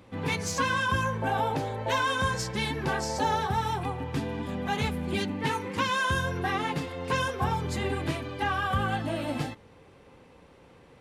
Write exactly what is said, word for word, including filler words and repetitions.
It's sorrow lost in my soul, but if you don't come back, come home to me, darling.